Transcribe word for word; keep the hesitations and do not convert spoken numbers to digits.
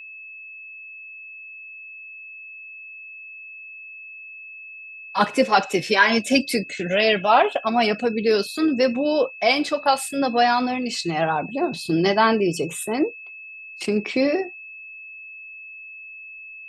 Aktif aktif yani tek tük rare var ama yapabiliyorsun ve bu en çok aslında bayanların işine yarar biliyor musun? Neden diyeceksin? Çünkü